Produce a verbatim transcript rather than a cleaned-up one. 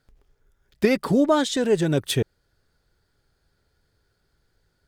તે ખૂબ આશ્ચર્યજનક છે!